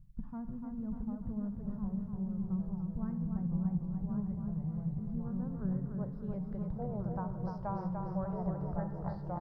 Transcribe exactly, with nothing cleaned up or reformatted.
But hardly had he opened the door of the house when his uncle was blinded by the light before it, and he remembered what he had been told about the star before it had been the princess star.